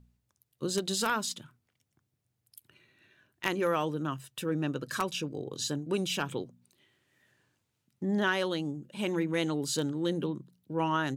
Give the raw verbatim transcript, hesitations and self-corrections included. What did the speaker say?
It was a disaster. And you're old enough to remember the culture wars and Windshuttle, nailing Henry Reynolds and Lyndall Ryan